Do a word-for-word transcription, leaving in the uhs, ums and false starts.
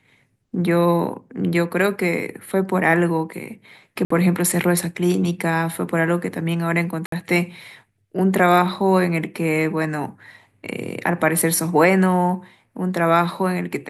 Yo, yo creo que fue por algo que, que, por ejemplo, cerró esa clínica, fue por algo que también ahora encontraste un trabajo en el que, bueno, eh, al parecer sos bueno, un trabajo en el que